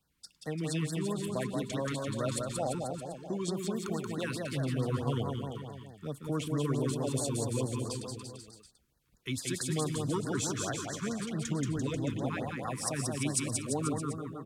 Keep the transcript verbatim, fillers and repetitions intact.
and was influenced by guitarist Les Paul, who was a frequent guest in the Miller home. Of course, Miller was also a vocalist. A six-month worker strike turned into a bloody riot outside the gates of Warner